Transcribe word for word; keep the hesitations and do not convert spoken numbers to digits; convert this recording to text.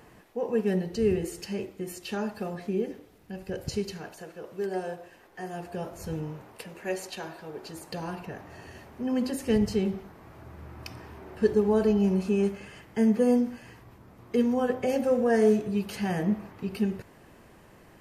What we're going to do is take this charcoal here. I've got two types. I've got willow and I've got some compressed charcoal, which is darker. And we're just going to put the wadding in here, and then in whatever way you can, you can